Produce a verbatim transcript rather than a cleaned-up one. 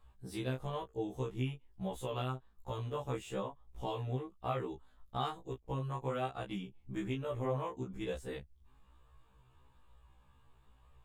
জিলাখনত ঔষধি, মছলা, কন্দ শস্য, ফল-মূল আৰু আঁহ উৎপন্ন কৰা আদি বিভিন্ন ধৰণৰ উদ্ভিদ আছে।